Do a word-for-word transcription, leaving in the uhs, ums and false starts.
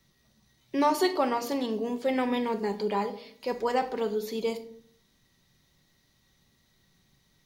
No se conoce ningún fenómeno natural que pueda producir este